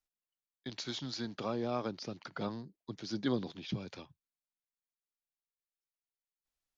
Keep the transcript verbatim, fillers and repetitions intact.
Inzwischen sind drei Jahre ins Land gegangen und wir sind immer noch nicht weiter.